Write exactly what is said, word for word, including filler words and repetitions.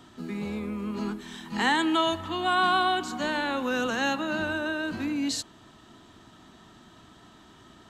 beam, and no clouds there will ever